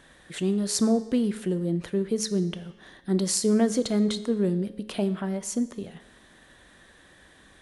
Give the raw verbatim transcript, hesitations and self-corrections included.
Evening, a small bee flew in through his window, and as soon as it entered the room it became Hyacinthia.